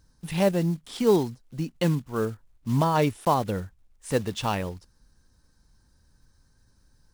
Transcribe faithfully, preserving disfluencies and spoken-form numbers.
of heaven killed the emperor, my father," said the child.